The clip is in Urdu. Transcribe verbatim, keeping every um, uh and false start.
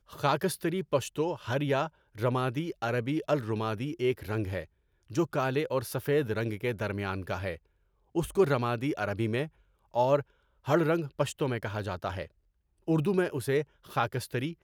خاکستری پشتو ہر یا رمادی عربی الرُمادي ایک رنگ ہے جو کالے اور سفید رنگ کے درمیان کا ہے اس کو رمادی عربی میں اور ہڑ رنگ پشتو میں کہا جاتا ہے اردو میں اسے خاکستری